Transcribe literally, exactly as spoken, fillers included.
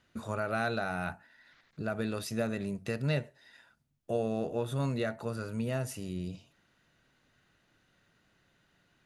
mejorará la, la velocidad del internet. O, o son ya cosas mías y...